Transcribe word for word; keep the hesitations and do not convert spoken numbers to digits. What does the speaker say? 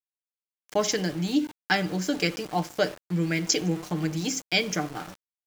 Fortunately, I am also getting offered romantic comedies and drama.